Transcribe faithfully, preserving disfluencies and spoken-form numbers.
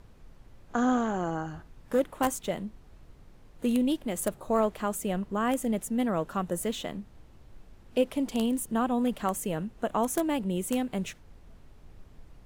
Ah, good question. The uniqueness of coral calcium lies in its mineral composition. It contains not only calcium but also magnesium and